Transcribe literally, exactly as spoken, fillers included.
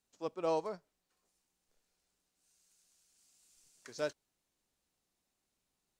Flip it over. Because that's